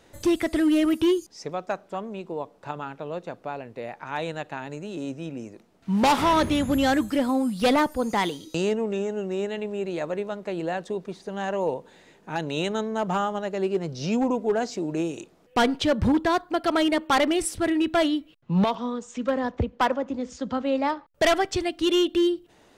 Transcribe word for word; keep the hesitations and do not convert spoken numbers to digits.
ప్రత్యేకతలు ఏమిటి? శివతత్వం మీకు ఒక్క మాటలో చెప్పాలంటే ఆయన కానిది ఏదీ లేదు. మహాదేవుని అనుగ్రహం ఎలా పొందాలి? నేను నేను నేనని మీరు ఎవరి వంక ఇలా చూపిస్తున్నారో ఆ నేనన్న భావన కలిగిన జీవుడు కూడా శివుడే. పంచభూతాత్మకమైన పరమేశ్వరునిపై మహాశివరాత్రి పర్వదిన శుభవేళ ప్రవచన కిరీటి